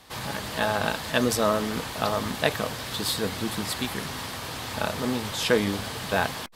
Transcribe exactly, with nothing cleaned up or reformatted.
uh, Amazon um, Echo, which is a Bluetooth speaker. Uh, let me show you that.